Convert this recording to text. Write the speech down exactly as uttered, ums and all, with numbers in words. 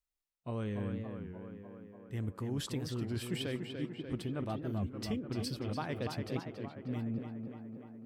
Og, øh, og øh, det her med ghosting, altså, det synes jeg ikke på Tinder var en ting på det tidspunkt. Der var ikke rigtig ting, men